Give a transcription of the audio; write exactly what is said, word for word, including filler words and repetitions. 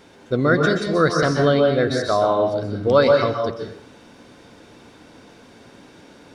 The merchants were assembling their stalls, and the boy helped to